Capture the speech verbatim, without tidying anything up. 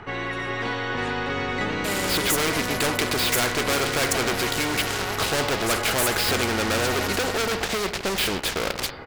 So Troy, you don't get distracted by the fact that it's a huge clump of electronics sitting in the middle, but you don't really pay attention to it.